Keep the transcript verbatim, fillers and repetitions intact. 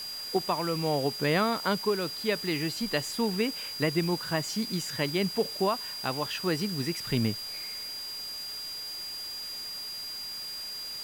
au Parlement européen, un colloque qui appelait, je cite, à sauver la démocratie israélienne. Pourquoi avoir choisi de vous exprimer ?